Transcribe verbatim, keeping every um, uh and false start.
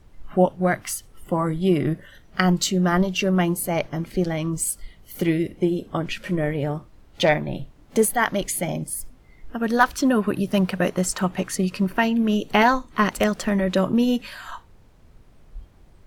what works for you and to manage your mindset and feelings through the entrepreneurial journey. Does that make sense? I would love to know what you think about this topic, so you can find me Elle at elle turner dot me